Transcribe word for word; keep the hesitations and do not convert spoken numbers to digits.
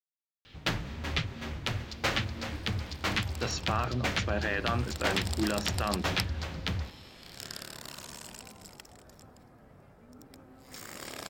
Das Fahren auf zwei Rädern ist ein cooler Stunt.